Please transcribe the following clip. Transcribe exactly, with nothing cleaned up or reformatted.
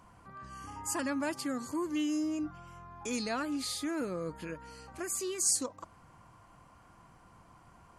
سلام بچه، خوبین؟ الهی شکر. راستی یه سوال